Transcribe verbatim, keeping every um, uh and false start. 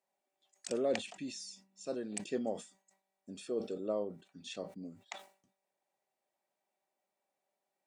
A large piece suddenly came off and filled the loud and sharp noise.